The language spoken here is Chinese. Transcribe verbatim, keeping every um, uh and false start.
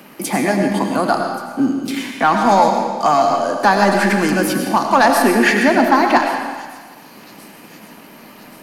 前任女朋友的，嗯，然后呃，大概就是这么一个情况。后来随着时间的发展，